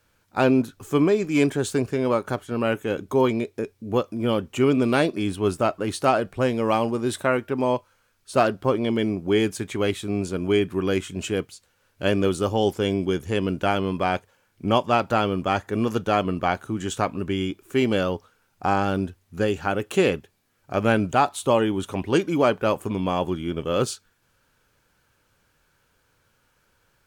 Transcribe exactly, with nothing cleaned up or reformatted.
And for me, the interesting thing about Captain America going, you know, during the nineties was that they started playing around with his character more, started putting him in weird situations and weird relationships. And there was the whole thing with him and Diamondback, not that Diamondback, another Diamondback who just happened to be female, and they had a kid. And then that story was completely wiped out from the Marvel Universe.